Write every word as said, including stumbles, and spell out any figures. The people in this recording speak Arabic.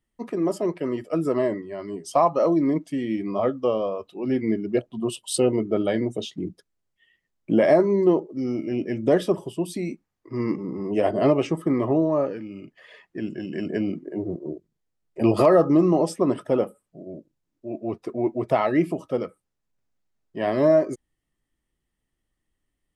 ممكن مثلا كان يتقال زمان، يعني صعب قوي ان انت النهارده تقولي ان اللي بياخدوا دروس خصوصيه متدلعين وفاشلين، لانه ال- ال- الدرس الخصوصي م- يعني انا بشوف ان هو ال ال ال ال ال الغرض منه اصلا اختلف و- و- وت- وتعريفه اختلف. يعني انا